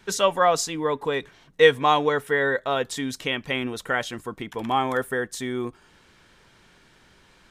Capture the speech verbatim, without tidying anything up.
Just overall see real quick if Modern Warfare uh, two's campaign was crashing for people. Modern Warfare two